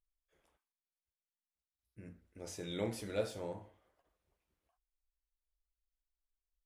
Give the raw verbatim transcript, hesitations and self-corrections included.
Hmm. Bah, c'est une longue simulation, hein.